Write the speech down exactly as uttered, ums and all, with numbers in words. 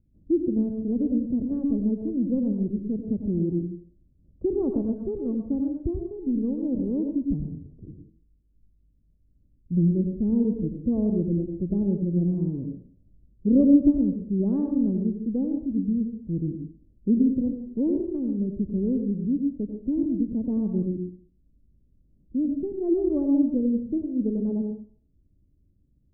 Ignaz l'aveva incarnata in alcuni giovani ricercatori che ruotano attorno a un quarantenne di nome Rokitansky. Nelle sale settorie dell'ospedale generale, Rokitansky arma gli studenti di bisturi e li trasforma in meticolosi dissettori di cadaveri. Insegna loro a leggere i segni delle malattie